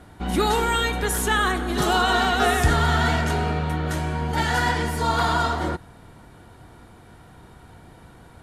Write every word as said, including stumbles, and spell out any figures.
You're right beside me, Lord.